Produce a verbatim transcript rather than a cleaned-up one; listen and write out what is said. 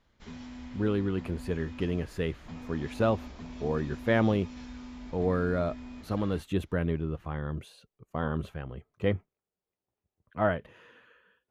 really, really consider getting a safe for yourself or your family or uh, someone that's just brand new to the firearms firearms family. Okay. All right.